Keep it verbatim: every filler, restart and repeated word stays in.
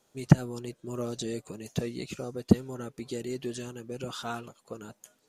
می توانید مراجعه کنید تا یک رابطه مربیگری دو جانبه را خلق کند.